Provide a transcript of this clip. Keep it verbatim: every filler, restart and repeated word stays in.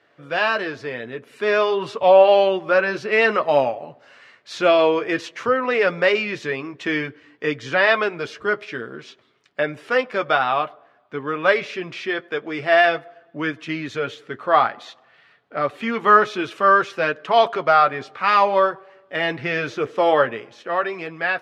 that is in. It fills all that is in all. So it's truly amazing to examine the Scriptures and think about the relationship that we have with Jesus the Christ. A few verses first that talk about His power and His authority. Starting in Matthew